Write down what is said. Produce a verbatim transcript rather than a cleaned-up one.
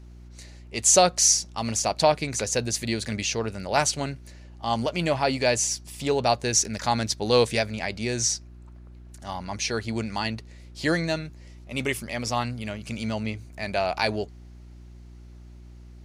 It sucks. I'm going to stop talking because I said this video is going to be shorter than the last one. Um, let me know how you guys feel about this in the comments below if you have any ideas. Um, I'm sure he wouldn't mind hearing them. Anybody from Amazon, you know, you can email me, and uh, I will